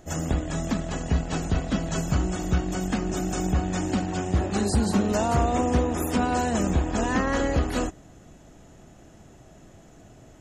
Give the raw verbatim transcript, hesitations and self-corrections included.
This is love.